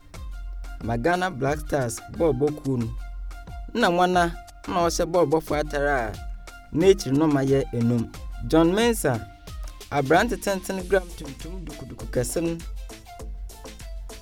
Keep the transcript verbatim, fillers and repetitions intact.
ma Ghana Black Stars bọọbụ kunu na nwana na ọsẹ bọọbụ fatara nature no maye enum John Mensah Abrante ten gram tum tum dukuduku kesen